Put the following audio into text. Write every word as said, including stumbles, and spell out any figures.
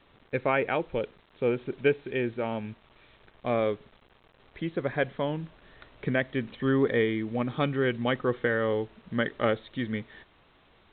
if I output, so this this is um, a piece of a headphone connected through a one hundred microfarad, uh, excuse me,